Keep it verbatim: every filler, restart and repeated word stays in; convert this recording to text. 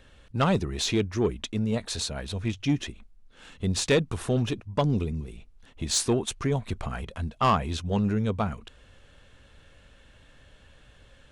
Neither is he adroit in the exercise of his duty. Instead performs it bunglingly, his thoughts preoccupied and eyes wandering about.